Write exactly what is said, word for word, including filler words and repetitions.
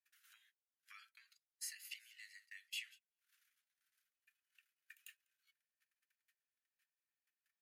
Par contre, c'est fini les interruptions.